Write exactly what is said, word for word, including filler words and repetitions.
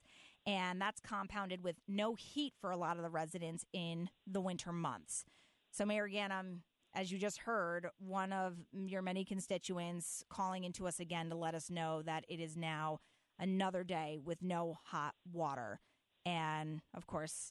And that's compounded with no heat for a lot of the residents in the winter months. So, Mayor Ganim, as you just heard, one of your many constituents calling into us again to let us know that it is now another day with no hot water. And, of course,